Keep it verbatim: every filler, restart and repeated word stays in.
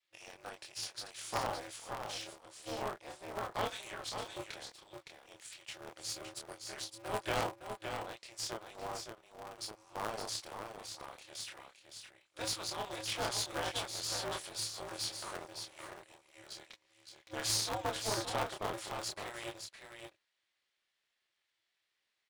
in nineteen sixty-five, Rush of War, and there are other years, other years to look at in future episodes, but there's no doubt, no doubt, nineteen seventy-one was a milestone in rock history. This was only just scratching the surface of this incredible year in music. There's so much more to talk about from this period.